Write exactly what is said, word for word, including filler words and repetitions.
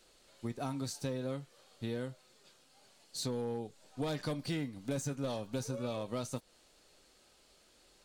with Angus Taylor here. So welcome King, blessed love, blessed love, Rastafari.